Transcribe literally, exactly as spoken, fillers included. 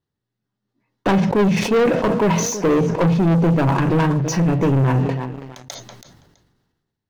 Daeth gweithiwr o'r gwlestydd o hyd iddo ar lawnt yr adeilad.